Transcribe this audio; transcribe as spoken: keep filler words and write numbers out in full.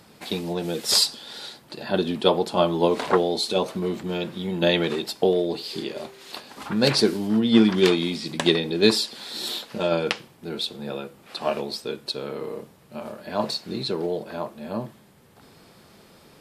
limits, how to do double time, low crawl, stealth movement, you name it, it's all here. It makes it really, really easy to get into this. Uh, there are some of the other titles that uh, are out. These are all out now.